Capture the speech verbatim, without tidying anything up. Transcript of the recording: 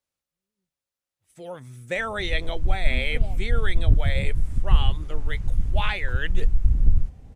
for varying away, veering away from the required